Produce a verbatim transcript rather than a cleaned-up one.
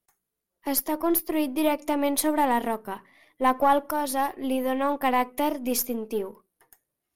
Està construït directament sobre la roca, la qual cosa li dóna un caràcter distintiu.